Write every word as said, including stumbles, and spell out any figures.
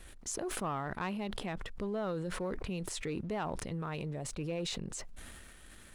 So far, I had kept below the fourteenth Street belt in my investigations.